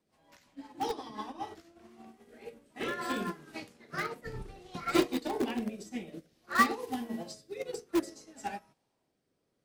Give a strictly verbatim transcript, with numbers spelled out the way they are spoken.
Oh, thank you. Um, thank you. Don't mind me saying, you're one of the sweetest princesses I've